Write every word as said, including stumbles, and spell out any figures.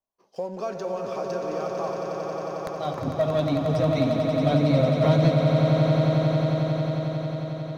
home guard जवान हाजर रियाता परवानी उजवणी माननीय प्रांत